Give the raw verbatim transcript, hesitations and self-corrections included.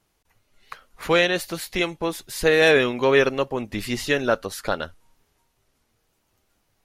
Fue en estos tiempos sede de un gobierno pontificio en la Toscana.